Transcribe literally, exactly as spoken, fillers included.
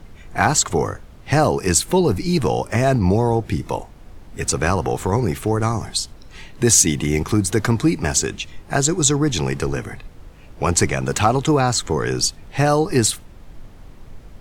Ask for Hell is Full of Evil and Moral People. It's available for only four dollars. This C D includes the complete message as it was originally delivered. Once again, the title to ask for is Hell is